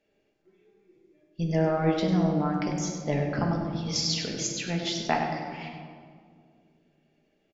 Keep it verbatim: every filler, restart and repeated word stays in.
In the original markets, their common history stretched back